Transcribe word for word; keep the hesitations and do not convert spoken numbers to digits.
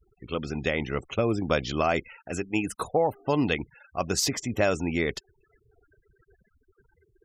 The club is in danger of closing by July as it needs core funding of the sixty thousand a year. T-